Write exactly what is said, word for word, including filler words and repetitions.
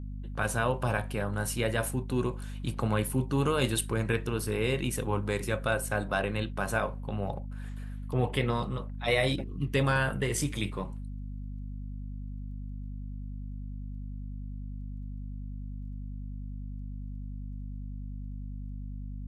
el pasado para que aún así haya futuro y como hay futuro ellos pueden retroceder y se- volverse a pa- salvar en el pasado, como, como que no, no, ahí hay un tema de cíclico.